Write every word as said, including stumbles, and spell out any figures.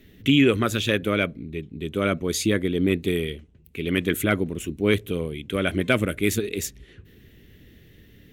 más allá de toda la, de, de toda la poesía que le mete, que le mete el Flaco, por supuesto, y todas las metáforas, que es, es